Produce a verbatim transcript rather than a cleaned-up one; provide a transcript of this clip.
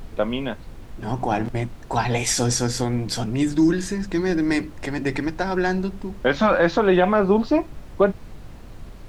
vitaminas. No, ¿cuál, me, cuál eso? Esos son, son mis dulces. ¿Qué me, me- qué me- ¿de qué me estás hablando tú? ¿Eso, eso le llamas dulce?